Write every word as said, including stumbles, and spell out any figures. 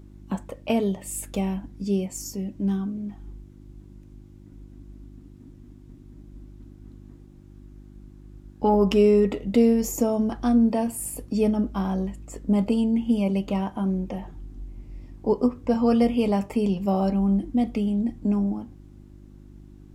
att älska Jesu namn. Åh Gud, du som andas genom allt med din heliga ande och uppehåller hela tillvaron med din nåd.